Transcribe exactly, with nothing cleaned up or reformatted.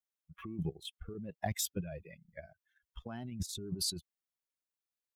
approvals, permit expediting, uh, planning services